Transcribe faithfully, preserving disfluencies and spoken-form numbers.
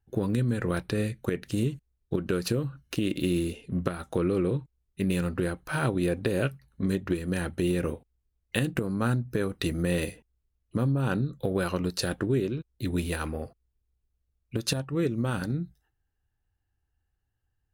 kwongi me rwatte kwedgi odoco ki i bar kololo i nino dwe apar wiye adek me dwe me abiro. Ento man pe otimme, ma man oweko lucat wil i wi yamo. Lucat wil man